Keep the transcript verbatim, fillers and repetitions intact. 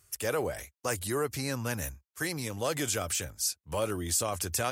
getaway, like European linen, premium luggage options, buttery soft Italian